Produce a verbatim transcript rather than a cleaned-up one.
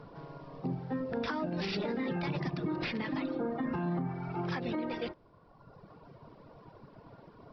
顔も知らない誰かとのつながり、壁に投げ